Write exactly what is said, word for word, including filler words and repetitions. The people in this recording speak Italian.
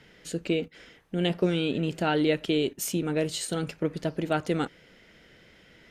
So che non è come in Italia che sì, magari ci sono anche proprietà private, ma